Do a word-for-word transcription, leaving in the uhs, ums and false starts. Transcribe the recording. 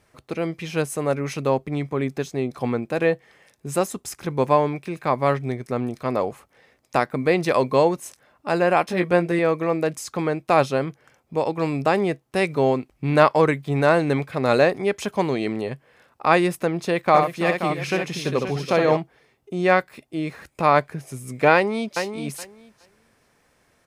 w którym piszę scenariusze do opinii politycznej i komentary, zasubskrybowałem kilka ważnych dla mnie kanałów. Tak, będzie o Goats, ale raczej będę je oglądać z komentarzem, bo oglądanie tego na oryginalnym kanale nie przekonuje mnie, a jestem ciekaw, jakich jak rzeczy się dopuszczają i jak ich tak zganić i